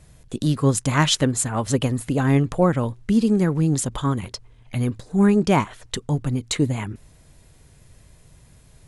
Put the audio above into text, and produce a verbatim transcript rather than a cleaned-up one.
The eagles dashed themselves against the iron portal, beating their wings upon it, and imploring death to open it to them.